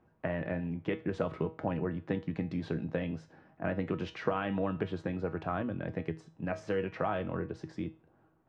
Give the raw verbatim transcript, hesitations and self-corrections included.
and, and get yourself to a point where you think you can do certain things. And I think you'll just try more ambitious things over time. And I think it's necessary to try in order to succeed.